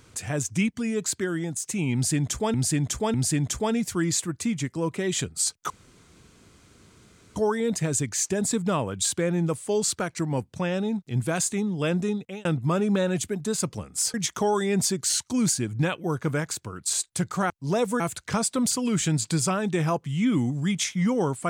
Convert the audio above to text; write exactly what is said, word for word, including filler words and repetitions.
has deeply experienced teams in twenty-three strategic locations. Corient has extensive knowledge spanning the full spectrum of planning, investing, lending, and money management disciplines. Leverage Corient's exclusive network of experts to craft leverage custom solutions designed to help you reach your financial